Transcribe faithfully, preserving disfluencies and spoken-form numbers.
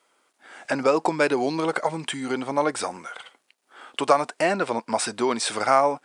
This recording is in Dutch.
En welkom bij de wonderlijke avonturen van Alexander. Tot aan het einde van het Macedonische verhaal